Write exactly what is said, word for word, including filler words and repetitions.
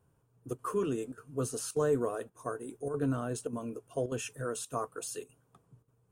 The Kulig was a sleigh ride party organized among the Polish aristocracy.